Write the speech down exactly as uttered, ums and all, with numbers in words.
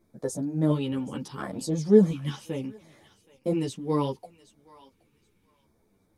this a million and one times. There's really nothing in this world